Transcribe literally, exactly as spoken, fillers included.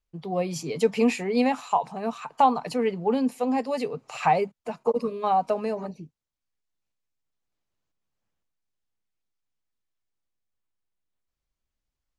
多一些。就平时因为好朋友还到哪就是无论分开多久，还沟通啊都没有问题。